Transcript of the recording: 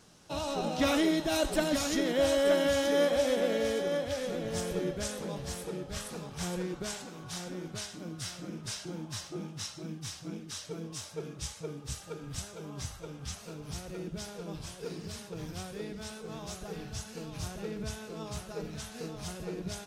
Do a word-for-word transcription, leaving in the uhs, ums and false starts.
گهی در چشم